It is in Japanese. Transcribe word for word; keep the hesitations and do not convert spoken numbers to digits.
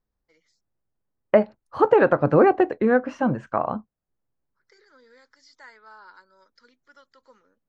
です。え、ホテルとかどうやって予約したんですか？ホテルの予約自体は、あの、トリップドットコム